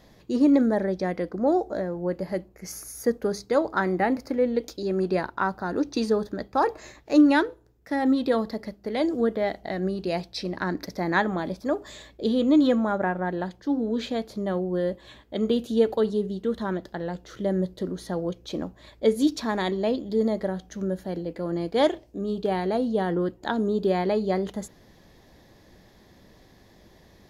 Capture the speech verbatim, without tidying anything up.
ይህንን መረጃ ደግሞ ወደ ህግ ስትወስደው አንዳንድ ትልልቅ የሚዲያ አካሎች ይዘውት መጥተዋል እኛም ከሚዲያው ተከትለን ወደ ሚዲያችን አምጥተናል ማለት ነው ይሄንን የማብራራላችሁ ውሸት ነው እንዴት የቆየ ቪዲዮ ታመጣላችሁ ለምትሉ ሰዎች ነው እዚህ ቻናል ላይ ልነግራችሁ መፈልገው ነገር ሚዲያ ላይ ያልወጣ ሚዲያ ላይ ያልተስ